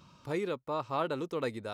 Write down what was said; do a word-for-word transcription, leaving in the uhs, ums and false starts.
ಭೈರಪ್ಪ ಹಾಡಲು ತೊಡಗಿದ.